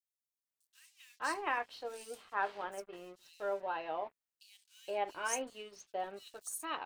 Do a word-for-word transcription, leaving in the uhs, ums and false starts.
I actually had one of these for a while, and I used them for crafts.